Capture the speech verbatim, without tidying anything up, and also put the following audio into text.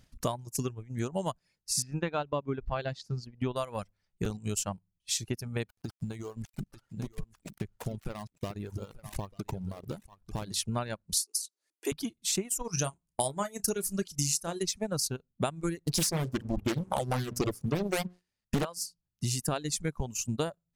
da anlatılır mı bilmiyorum ama sizin de galiba böyle paylaştığınız videolar var yanılmıyorsam. Şirketin web sitesinde görmüştüm. görmüştüm. Konferanslar ya da farklı konularda paylaşımlar yapmışsınız. Peki şeyi soracağım. Almanya tarafındaki dijitalleşme nasıl? Ben böyle iki senedir buradayım Almanya tarafındayım ve biraz dijitalleşme konusunda